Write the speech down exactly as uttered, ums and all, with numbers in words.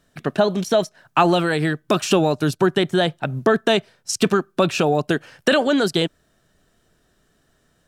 propelled themselves. I love it right here. Buck Showalter's birthday today. Happy birthday, Skipper Buck Showalter. They don't win those games.